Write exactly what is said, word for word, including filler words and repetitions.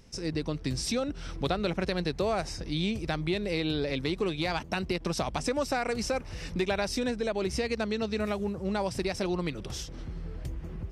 de contención, botándolas prácticamente todas, y también el, el vehículo que queda bastante destrozado. Pasemos a revisar declaraciones de la policía que también nos dieron algún, una vocería hace algunos minutos.